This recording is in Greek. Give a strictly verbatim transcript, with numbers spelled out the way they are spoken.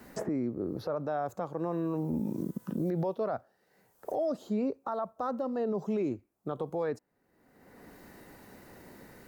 Στη σαράντα επτά χρονών, μην πω τώρα. Όχι, αλλά πάντα με ενοχλεί, να το πω έτσι.